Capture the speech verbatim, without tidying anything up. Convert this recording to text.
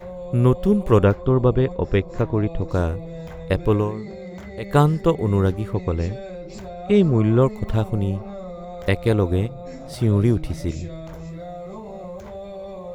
নতুন প্ৰডাক্টৰ বাবে অপেক্ষা কৰি থকা এপলৰ একান্ত অনুৰাগীসকলে এই মূল্যৰ কথা শুনি একেলগে চিঞৰি উঠিছিল।